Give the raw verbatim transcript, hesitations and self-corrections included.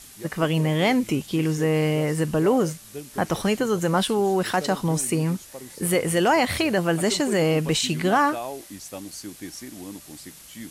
זה כבר אינרנטי, כאילו זה, זה בלוז. התוכנית הזאת זה משהו אחד שאנחנו עושים. זה, זה לא היחיד, אבל זה שזה בשגרה,